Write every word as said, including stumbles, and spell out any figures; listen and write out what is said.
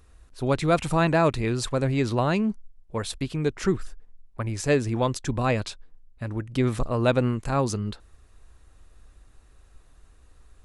So what you have to find out is whether he is lying or speaking the truth when he says he wants to buy it and would give eleven thousand.